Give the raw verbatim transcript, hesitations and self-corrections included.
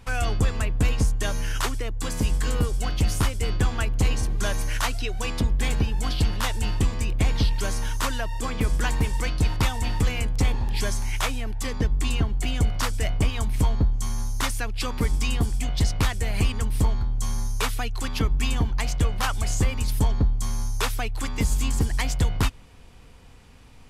With my bass up, ooh, that pussy good. Once you sit it on my taste buds, I get way too petty once you let me do the extras. Pull up on your block, then break it down. We playing Tetris. A M to the P M, P M to the A M phone. Piss out your per diem, you just gotta hate them phone. If I quit your B M, I still rock Mercedes phone. If I quit this season, I still be.